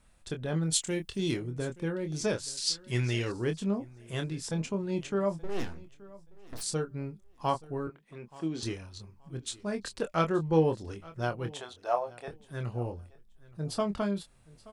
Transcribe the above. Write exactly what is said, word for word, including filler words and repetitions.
to demonstrate to you that there exists in the original and essential nature of man a certain awkward enthusiasm which likes to utter boldly that which is delicate and holy, and sometimes